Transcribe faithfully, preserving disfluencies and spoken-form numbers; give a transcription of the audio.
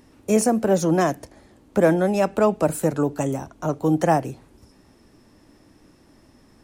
És empresonat, però no n'hi ha prou per fer-lo callar, al contrari.